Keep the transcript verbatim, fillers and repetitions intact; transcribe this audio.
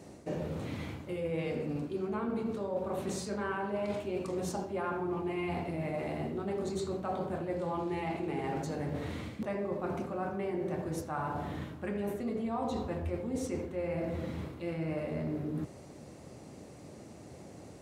Eh, in un ambito professionale che, come sappiamo, non è, eh, non è così scontato per le donne emergere. Tengo particolarmente a questa premiazione di oggi perché voi siete eh,